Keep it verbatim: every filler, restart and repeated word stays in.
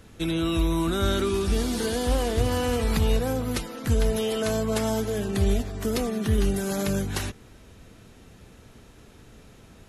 நிலவாக நீ தோன்றினாய்.